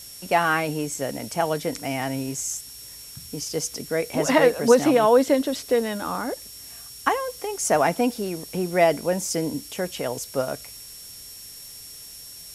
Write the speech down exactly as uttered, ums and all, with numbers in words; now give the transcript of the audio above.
guy. He's an intelligent man. He's he's just a great, has a great personality. Was he always interested in art? I don't think so. I think he, he read Winston Churchill's book,